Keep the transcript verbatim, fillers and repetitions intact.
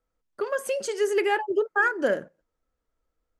Como assim te desligaram do nada?